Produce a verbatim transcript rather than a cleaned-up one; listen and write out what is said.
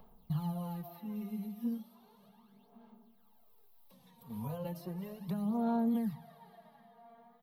how I feel. Well, it's a new dawn.